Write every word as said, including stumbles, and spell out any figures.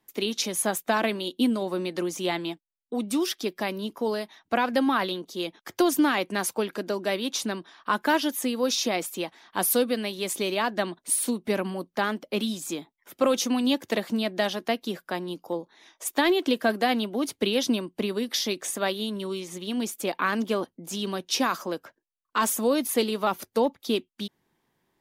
встречи со старыми и новыми друзьями. У Дюшки каникулы, правда маленькие. Кто знает, насколько долговечным окажется его счастье, особенно если рядом супермутант Ризи. Впрочем, у некоторых нет даже таких каникул. Станет ли когда-нибудь прежним привыкший к своей неуязвимости ангел Дима Чахлык? Освоится ли в автопке пи...